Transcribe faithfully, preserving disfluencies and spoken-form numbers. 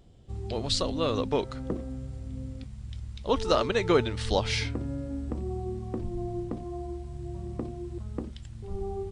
What, what's that up there, that book? I looked at that a minute ago, it didn't flash.